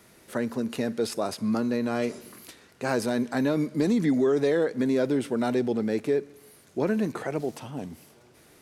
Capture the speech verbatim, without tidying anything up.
Franklin campus last Monday night. Guys, I, I know many of you were there, many others were not able to make it. What an incredible time.